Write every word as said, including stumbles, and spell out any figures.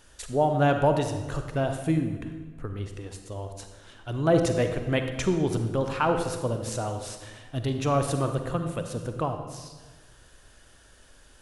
Warm their bodies and cook their food, Prometheus thought, and later they could make tools and build houses for themselves and enjoy some of the comforts of the gods.